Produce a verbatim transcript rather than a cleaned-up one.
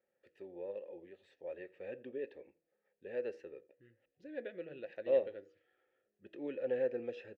الثوار او يقصفوا عليك فهدوا بيتهم لهذا السبب، زي ما بيعملوا هلا حاليا آه. بغزة. بتقول انا هذا المشهد